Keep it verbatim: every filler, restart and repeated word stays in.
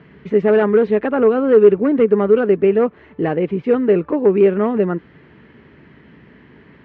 Isabel Ambrosio ha catalogado de vergüenza y tomadura de pelo la decisión del cogobierno de mantener